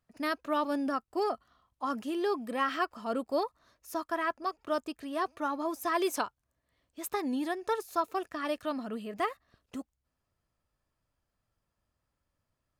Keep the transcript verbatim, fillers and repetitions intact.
घटना प्रबन्धकको अघिल्लो ग्राहकहरूको सकारात्मक प्रतिक्रिया प्रभावशाली छ। यस्ता निरन्तर सफल कार्यक्रमहरू हेर्दा ढुक्क